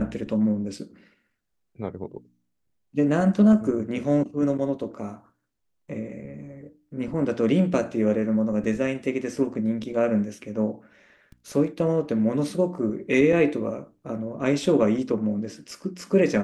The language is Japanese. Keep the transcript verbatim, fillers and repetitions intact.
なってると思うんです。なるほど。で、なんとなく日本風のものとか、えー日本だとリンパって言われるものがデザイン的ですごく人気があるんですけど、そういったものってものすごく エーアイ とはあの相性がいいと思うんです。つく作れちゃう